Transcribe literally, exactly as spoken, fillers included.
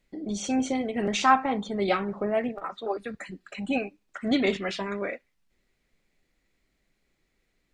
你新鲜，你可能杀半天的羊，你回来立马做，就肯肯定肯定没什么膻味。